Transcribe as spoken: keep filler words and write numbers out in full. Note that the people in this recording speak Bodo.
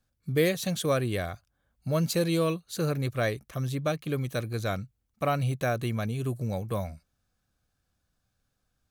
बे सेंक्सुवारिआ मन्चेरियल सोहोरनिफ्राय थामजिबा किल'मिटार गोजान प्राणहिता दैमानि रुगुंआव दं।